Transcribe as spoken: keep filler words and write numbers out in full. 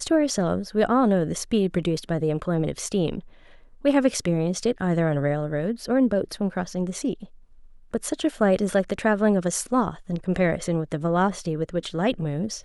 to ourselves, we all know the speed produced by the employment of steam. We have experienced it either on railroads or in boats when crossing the sea. But such a flight is like the traveling of a sloth in comparison with the velocity with which light moves.